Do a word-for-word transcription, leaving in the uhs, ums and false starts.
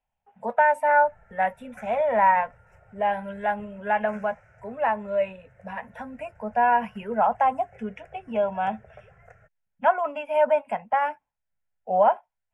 Của ta sao? Là chim sẻ là là là là động vật, cũng là người bạn thân thiết của ta, hiểu rõ ta nhất từ trước đến giờ mà. Nó luôn đi theo bên cạnh ta. Ủa?